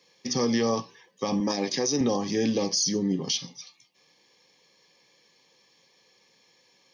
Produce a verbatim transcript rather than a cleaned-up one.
ایتالیا و مرکز ناحیه لاتزیو می باشد.